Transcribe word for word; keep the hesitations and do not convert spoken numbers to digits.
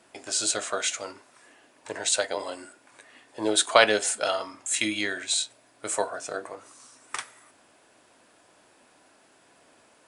This is her first one, and her second one, and it was quite a um, few years before her third one.